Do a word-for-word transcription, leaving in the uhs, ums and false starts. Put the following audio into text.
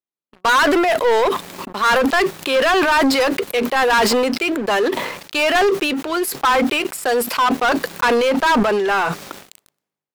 बाद में ओ भारतक केरल राज्यक एकटा राजनीतिक दल केरल पीपुल्स पार्टीक संस्थापक आ नेता बनलाह।